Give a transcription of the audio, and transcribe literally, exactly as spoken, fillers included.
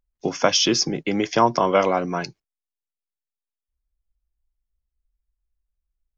au fascisme et méfiante envers l'Allemagne.